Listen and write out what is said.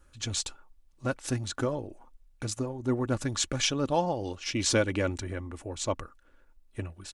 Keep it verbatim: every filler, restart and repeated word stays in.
Just let things go, as though there were nothing special at all, she said again to him before supper, you know, with